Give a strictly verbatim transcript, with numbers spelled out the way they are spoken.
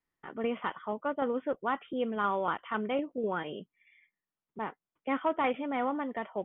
บริษัทเขาก็จะรู้สึกว่าทีมเราอะทำได้ห่วยแบบแกเข้าใจใช่ไหมว่ามันกระทบ